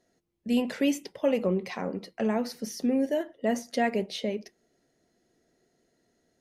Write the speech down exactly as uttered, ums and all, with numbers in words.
The increased polygon count allows for smoother, less jagged shaped.